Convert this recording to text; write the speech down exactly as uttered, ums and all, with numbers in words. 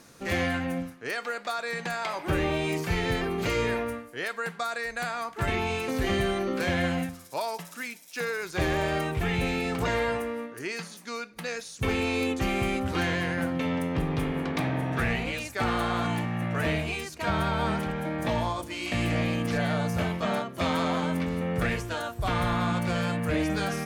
Everybody now praise him here. Everybody now praise him there. All creatures everywhere, his goodness we declare. Praise God, praise God, all the angels up above. Praise the Father, praise the